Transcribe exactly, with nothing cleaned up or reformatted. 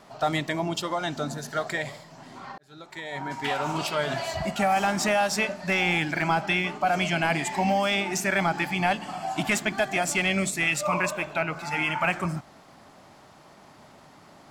También tengo mucho gol, entonces creo que eso es lo que me pidieron mucho ellos. ¿Y qué balance hace del remate para Millonarios? ¿Cómo ve este remate final y qué expectativas tienen ustedes con respecto a lo que se viene para el conjunto?